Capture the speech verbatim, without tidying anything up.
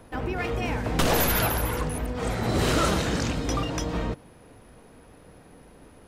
I'll be right there.